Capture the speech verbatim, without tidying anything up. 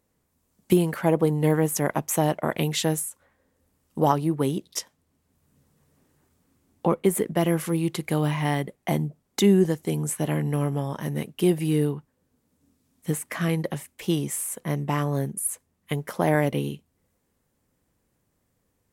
be incredibly nervous or upset or anxious while you wait? Or is it better for you to go ahead and do the things that are normal and that give you this kind of peace and balance and clarity